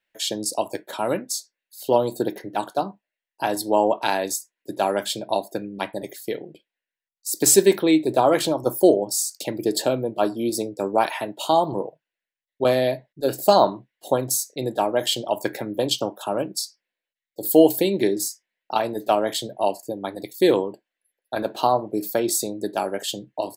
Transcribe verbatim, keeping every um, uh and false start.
directions of the current flowing through the conductor, as well as the direction of the magnetic field. Specifically, the direction of the force can be determined by using the right-hand palm rule, where the thumb points in the direction of the conventional current, the four fingers are in the direction of the magnetic field, and the palm will be facing the direction of